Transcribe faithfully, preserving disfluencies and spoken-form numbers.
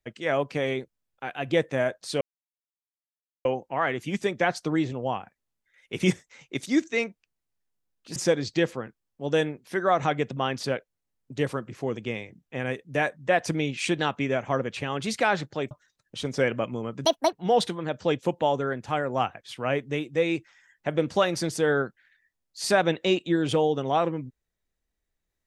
Like, yeah, okay, I, I get that. So, so, all right, if you think that's the reason why, if you if you think set is different, well, then figure out how to get the mindset different before the game. And I, that that to me should not be that hard of a challenge. These guys have played. I shouldn't say it about Muma, but they, most of them have played football their entire lives, right? They they have been playing since they're seven, eight years old, and a lot of them